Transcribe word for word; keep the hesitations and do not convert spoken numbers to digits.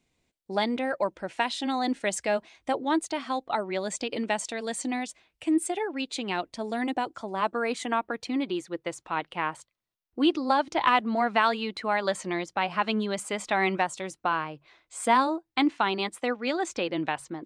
lender, or professional in Frisco that wants to help our real estate investor listeners, consider reaching out to learn about collaboration opportunities with this podcast. We'd love to add more value to our listeners by having you assist our investors buy, sell, and finance their real estate investments.